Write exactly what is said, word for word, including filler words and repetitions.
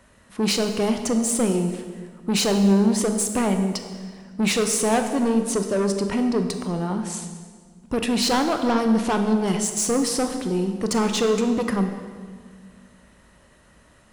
We shall get and save, we shall use and spend, we shall serve the needs of those dependent upon us, but we shall not line the family nest so softly that our children become